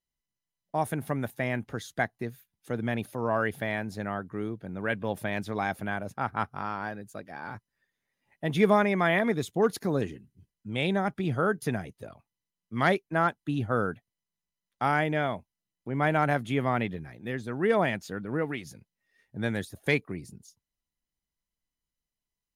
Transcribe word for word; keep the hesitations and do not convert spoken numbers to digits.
often from the fan perspective, for the many Ferrari fans in our group, and the Red Bull fans are laughing at us. Ha ha ha. And it's like, ah. And Giovanni in Miami, the sports collision may not be heard tonight, though. Might not be heard. I know. We might not have Giovanni tonight. There's the real answer, the real reason. And then there's the fake reasons.